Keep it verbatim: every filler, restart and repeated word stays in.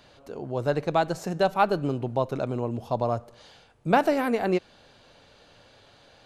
وذلك بعد استهداف عدد من ضباط الأمن والمخابرات. ماذا يعني أن